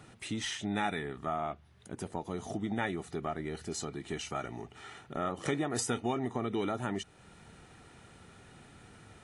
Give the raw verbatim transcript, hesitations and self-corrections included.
پیش نره و اتفاقای خوبی نیفته برای اقتصاد کشورمون. خیلی هم استقبال میکنه دولت همیشه